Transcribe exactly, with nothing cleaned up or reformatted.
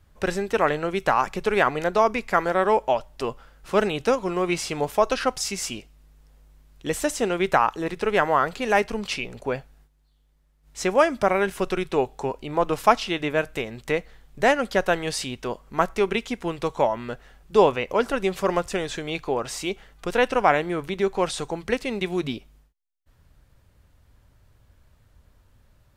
presenterò le novità che troviamo in Adobe Camera Raw otto, fornito col nuovissimo Photoshop C C. Le stesse novità le ritroviamo anche in Lightroom cinque. Se vuoi imparare il fotoritocco in modo facile e divertente, dai un'occhiata al mio sito matteo bricchi punto com, dove, oltre ad informazioni sui miei corsi, potrai trovare il mio videocorso completo in D V D.